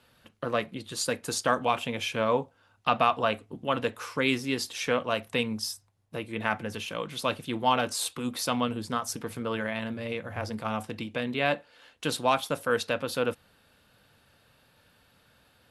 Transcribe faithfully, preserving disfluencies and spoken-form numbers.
or like you just like to start watching a show about like one of the craziest show like things that can happen as a show. Just like if you want to spook someone who's not super familiar with anime or hasn't gone off the deep end yet, just watch the first episode of